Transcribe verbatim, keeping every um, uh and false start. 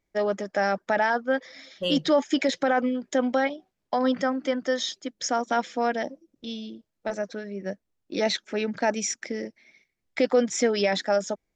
a outra está parada e Sim. tu ou ficas parado também, ou então tentas tipo saltar fora e vais à tua vida. E acho que foi um bocado isso que, que aconteceu e acho que ela só